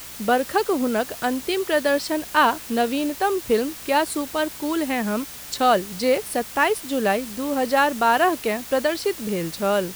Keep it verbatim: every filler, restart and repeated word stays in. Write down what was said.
बरखक हुनक अन्तिम प्रदर्शन आ नवीनतम फिल्म क्या सुपर कूल हैं हम छल जे सत्ताइस जुलाई दू हजार बारह केँ प्रदर्शित भेल छल।